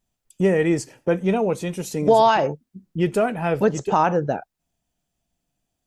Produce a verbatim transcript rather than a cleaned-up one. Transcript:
Yeah, it is. But you know what's interesting is Why? you don't have you What's don't, part of that?